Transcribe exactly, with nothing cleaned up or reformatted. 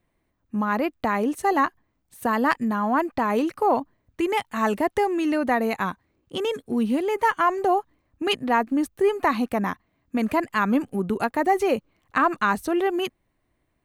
ᱢᱟᱨᱮ ᱴᱟᱭᱤᱞ ᱥᱟᱞᱟᱜ ᱥᱟᱞᱟᱜ ᱱᱟᱣᱟᱱ ᱴᱟᱭᱤᱞ ᱠᱚ ᱛᱤᱱᱟᱹᱜ ᱟᱞᱜᱟᱛᱮᱢ ᱢᱤᱞᱟᱹᱣ ᱫᱟᱲᱮᱭᱟᱜᱼᱟ ? ᱤᱧᱤᱧ ᱩᱭᱦᱟᱹᱨ ᱞᱮᱫᱟ ᱟᱢ ᱫᱚ ᱢᱤᱫ ᱨᱟᱡᱽᱢᱤᱥᱛᱨᱤᱢ ᱛᱟᱦᱮᱸ ᱠᱟᱱᱟ, ᱢᱮᱱᱠᱷᱟᱱ ᱟᱢᱮᱢ ᱩᱫᱩᱜ ᱟᱠᱟᱫᱟ ᱡᱮ ᱟᱢ ᱟᱥᱚᱞ ᱨᱮ ᱢᱤᱫ